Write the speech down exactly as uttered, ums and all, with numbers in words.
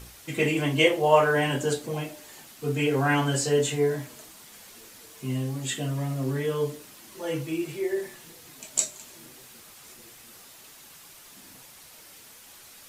you could even get water in at this point would be around this edge here. And we're just going to run the real blade bead here.